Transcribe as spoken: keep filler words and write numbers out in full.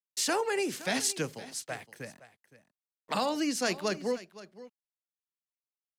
so many festivals back then. All these like like world